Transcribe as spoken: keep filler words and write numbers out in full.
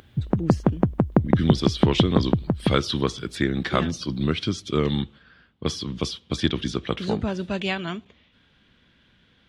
zu boosten. Wie können wir uns das vorstellen? Also falls du was erzählen kannst ja. und möchtest, ähm, was, was passiert auf dieser Plattform? Super, super gerne.